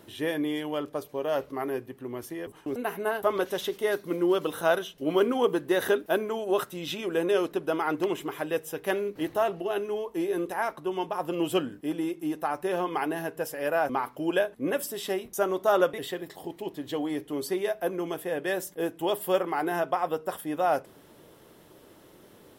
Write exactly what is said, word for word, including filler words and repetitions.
جاني والباسبورات معناها الدبلوماسية. نحن فما تشكيات من نواب الخارج ومن نواب الداخل أنه وقت يجيوا لهنا وتبدأ ما عندهمش محلات سكن يطالبوا أنه يتعاقدوا من بعض النزل اللي يتعطيهم معناها تسعيرات معقولة. نفس الشيء سنطالب شركة الخطوط الجوية التونسية أنه ما فيها باس توفر معناها بعض التخفيضات.